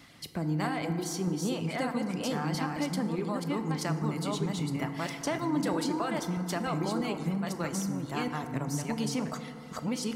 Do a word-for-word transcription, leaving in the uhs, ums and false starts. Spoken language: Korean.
게시판이나 엠비씨 미니 휴대폰 등에 샵 팔공공일 번으로 문자 보내주시면 됩니다. 짧은 문자 오십 원, 긴 문자 백 원의 이용료가 있습니다. 여러분의 호기심 국민식